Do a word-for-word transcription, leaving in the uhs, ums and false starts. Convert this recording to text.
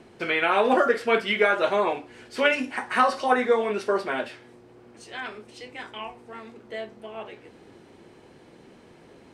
I mean, I want her to explain to you guys at home. Sweetie, how's Claudia going to win this first match? Um, she's got off from dead body.